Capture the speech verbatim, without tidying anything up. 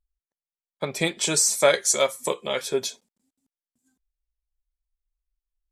Contentious facts are footnoted.